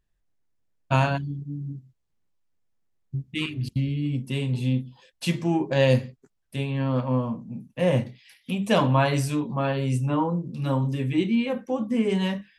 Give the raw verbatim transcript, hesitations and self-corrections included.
Ah, entendi, entendi. Tipo, é, tem, ó, ó, é, então, mas o, mas não, não deveria poder, né?